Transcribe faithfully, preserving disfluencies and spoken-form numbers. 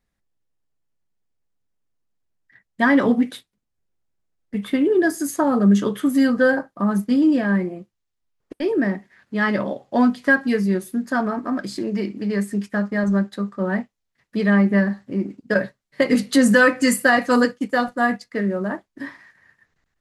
Yani o büt- bütünlüğü nasıl sağlamış? otuz yılda az değil yani. Değil mi? Yani o on kitap yazıyorsun tamam ama şimdi biliyorsun kitap yazmak çok kolay. Bir ayda e, dört- üç yüz dört yüz sayfalık kitaplar çıkarıyorlar.